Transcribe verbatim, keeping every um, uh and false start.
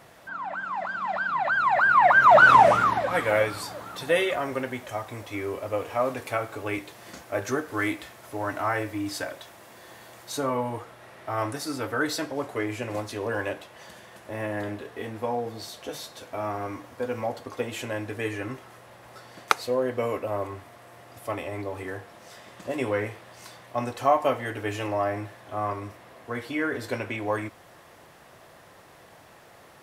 Hi guys, today I'm going to be talking to you about how to calculate a drip rate for an I V set. So um, this is a very simple equation once you learn it, and involves just um, a bit of multiplication and division. Sorry about um, the funny angle here. Anyway, on the top of your division line, um, right here is going to be where you